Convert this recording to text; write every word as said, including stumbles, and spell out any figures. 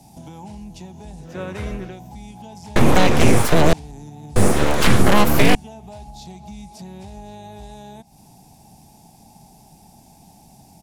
به اون که بهترین رفیق زندگیته، رفیق بچگیته.